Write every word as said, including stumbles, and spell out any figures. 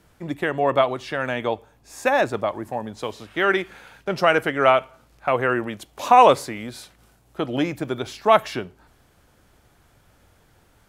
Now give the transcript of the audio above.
seem to care more about what Sharron Angle says about reforming Social Security than trying to figure out how Harry Reid's policies could lead to the destruction